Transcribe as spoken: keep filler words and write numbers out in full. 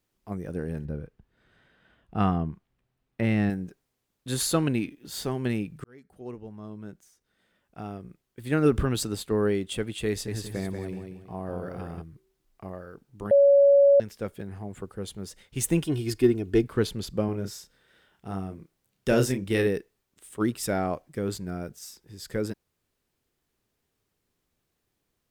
on the other end of it. Um, and just so many, so many great quotable moments. Um, if you don't know the premise of the story, Chevy Chase and his family, family are um, are bringing stuff in home for Christmas. He's thinking he's getting a big Christmas bonus. Um, doesn't get it, freaks out, goes nuts. His cousin